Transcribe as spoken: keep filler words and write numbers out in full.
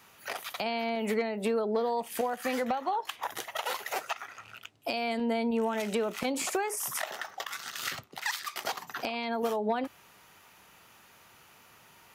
And you're going to do a little four finger bubble. And then you want to do a pinch twist. And a little one.